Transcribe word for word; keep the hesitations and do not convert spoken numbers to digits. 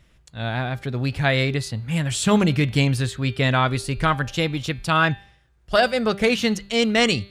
uh, after the week hiatus. And man, there's so many good games this weekend, obviously. Conference championship time. Playoff implications in many.